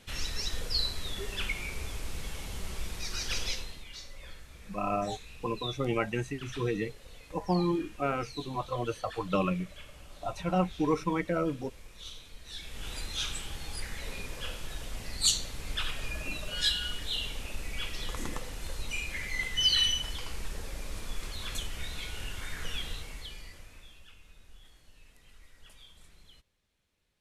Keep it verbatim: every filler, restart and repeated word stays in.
বা কোনো কোনো সময় ইমার্জেন্সি কিছু হয়ে যায়, তখন শুধুমাত্র আমাদের সাপোর্ট দেওয়া লাগে। তাছাড়া পুরো সময়টা